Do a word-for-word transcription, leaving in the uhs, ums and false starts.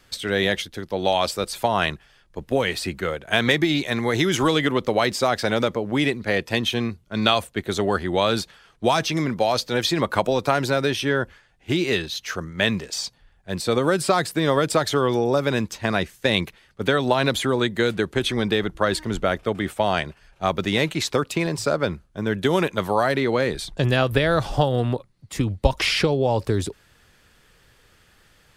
Yesterday, he actually took the loss. That's fine. But, boy, is he good. And maybe, and he was really good with the White Sox. I know that, but we didn't pay attention enough because of where he was. Watching him in Boston, I've seen him a couple of times now this year. He is tremendous. And so the Red Sox, you know, Red Sox are eleven and ten, I think, but their lineup's really good. They're pitching when David Price comes back. They'll be fine. Uh, but the Yankees, thirteen and seven, and they're doing it in a variety of ways. And now they're home to Buck Showalter's